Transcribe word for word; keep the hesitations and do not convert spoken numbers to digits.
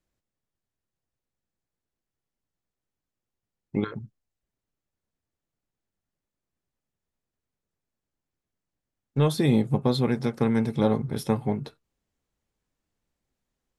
لا. No, sí, papás ahorita actualmente, claro, que están juntos.